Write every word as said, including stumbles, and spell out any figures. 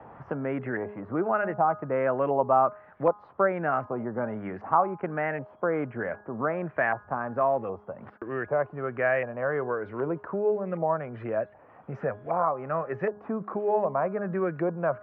some major issues. We wanted to talk today a little about what spray nozzle you're going to use, how you can manage spray drift, rain fast times, all those things. We were talking to a guy in an area where it was really cool in the mornings yet. He said, wow, you know, is it too cool? Am I going to do a good enough